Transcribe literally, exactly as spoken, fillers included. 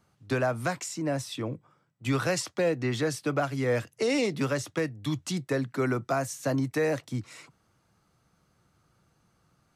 de la vaccination, du respect des gestes barrières et du respect d'outils tels que le pass sanitaire qui